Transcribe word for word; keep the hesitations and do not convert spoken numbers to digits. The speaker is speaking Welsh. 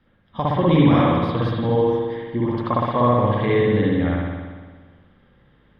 Hoffwn ni weld os oes modd i'w atgoffa o'r hen luniau.